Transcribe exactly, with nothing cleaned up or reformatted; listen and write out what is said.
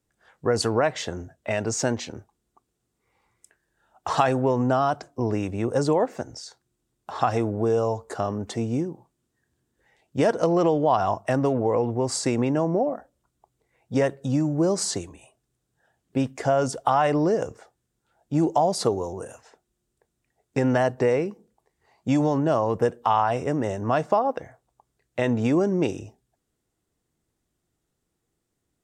resurrection, and ascension. I will not leave you as orphans. I will come to you. Yet a little while, and the world will see me no more. Yet you will see me. Because I live, you also will live. In that day, you will know that I am in my Father, and you and me